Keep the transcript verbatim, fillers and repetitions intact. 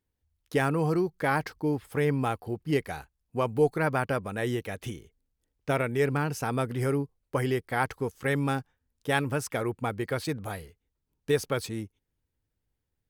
क्यानोहरू काठको फ्रेममा खोपिएका वा बोक्राबाट बनाइएका थिए, तर निर्माण सामग्रीहरू पहिले काठको फ्रेममा क्यानभसका रूपमा विकसित भए, त्यसपछि